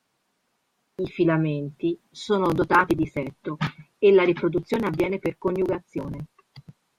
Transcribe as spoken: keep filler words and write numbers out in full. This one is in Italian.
I filamenti sono dotati di setto e la riproduzione avviene per coniugazione.